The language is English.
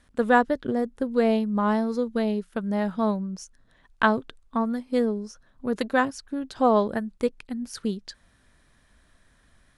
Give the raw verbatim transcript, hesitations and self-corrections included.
The rabbit led the way miles away from their homes, out on the hills where the grass grew tall and thick and sweet.